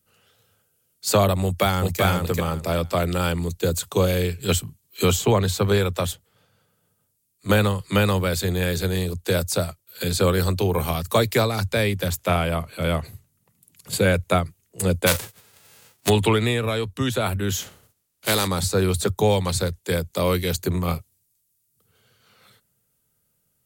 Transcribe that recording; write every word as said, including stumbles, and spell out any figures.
saada mun pään mun kääntymään pään tai jotain näin, mutta tiedätkö, ei, jos, jos suonissa virtas meno, menovesi, niin ei se niin kuin, tiedätkö, ei se ole ihan turhaa. Että kaikkia lähtee itsestään ja, ja, ja se, että, että, että mulla tuli niin raju pysähdys elämässä just se koomasetti, että oikeasti mä